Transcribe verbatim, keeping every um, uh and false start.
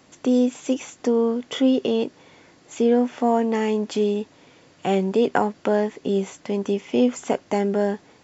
T six two three eight Zero four nine G and Date of birth IS twenty Fifth September